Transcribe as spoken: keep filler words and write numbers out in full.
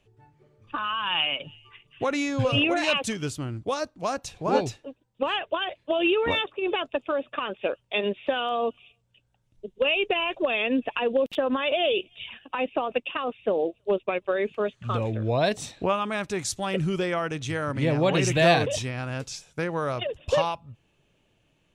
Hi. What are you, uh, you what are you up ask- to this morning? What? What? What? Whoa. What? What? Well, you were what? asking about the first concert. And so way back when, I will show my age, I saw the Cowsills was my very first concert. The what? Well, I'm going to have to explain who they are to Jeremy. Yeah, now. what Way is to that? Go, Janet. They were a pop